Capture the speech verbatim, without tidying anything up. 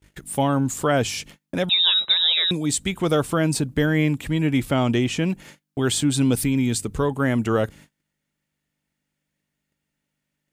Farm Fresh, and every we speak with our friends at Berrien Community Foundation, where Susan Matheny is the program director.